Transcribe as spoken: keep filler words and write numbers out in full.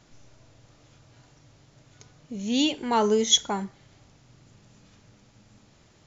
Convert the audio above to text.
ви малышка